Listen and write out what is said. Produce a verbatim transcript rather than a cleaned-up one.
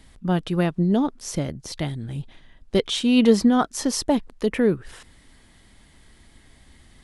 But you have not said, Stanley, that she does not suspect the truth.